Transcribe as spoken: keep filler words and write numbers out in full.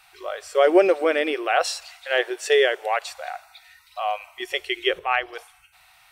So I wouldn't have went any less, and I would say I'd watch that. Um, you think you can get by with